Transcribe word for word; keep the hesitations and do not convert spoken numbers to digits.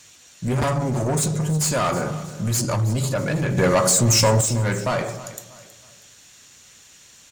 Wir haben große Potenziale, wir sind auch nicht am Ende der Wachstumschancen weltweit.